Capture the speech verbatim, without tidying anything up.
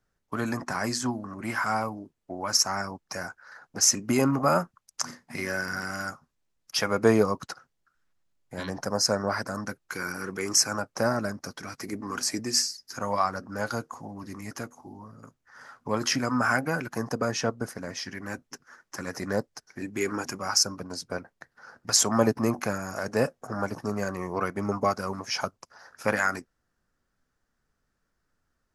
كل اللي انت عايزه ومريحة و- وواسعة وبتاع. بس البي ام بقى هي شبابية اكتر. يعني مم. انت مثلا واحد عندك أربعين سنة بتاع، لا انت تروح تجيب مرسيدس تروق على دماغك ودنيتك و... ولا تشيل هم حاجة. لكن انت بقى شاب في العشرينات تلاتينات، البي ام هتبقى احسن بالنسبة لك. بس هما الاتنين كأداء، هما الاتنين يعني قريبين من بعض أوي، مفيش حد فارق عن